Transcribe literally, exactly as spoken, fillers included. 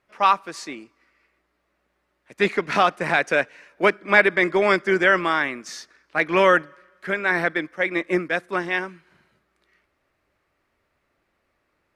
prophecy. I think about that, uh, what might have been going through their minds. Like, Lord, couldn't I have been pregnant in Bethlehem?